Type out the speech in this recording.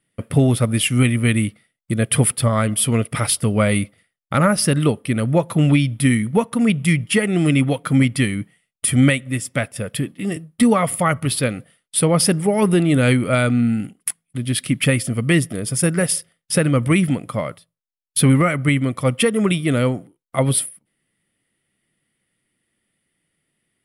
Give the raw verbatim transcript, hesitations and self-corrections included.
Paul's had this really, really, you know, tough time. Someone has passed away. And I said, look, you know, what can we do? What can we do? Genuinely, what can we do to make this better? To, you know, do our five percent. So I said, rather than, you know, um, just keep chasing for business, I said, let's send him a bereavement card. So we wrote a bereavement card. Genuinely, you know, I was